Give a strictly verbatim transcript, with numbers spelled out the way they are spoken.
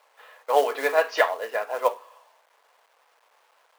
然后我就跟他讲了一下，他说